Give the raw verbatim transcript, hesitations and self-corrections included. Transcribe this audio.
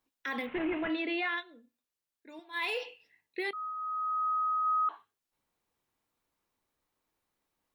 อ่านหนังสือพิมพ์วันนี้หรือยัง รู้ไหมเรื่อง